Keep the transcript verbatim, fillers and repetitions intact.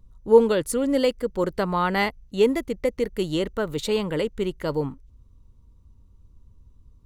உங்கள் சூழ்நிலைக்கு பொருத்தமான எந்த திட்டத்திற்கு ஏற்ப விஷயங்களை பிரிக்கவும்.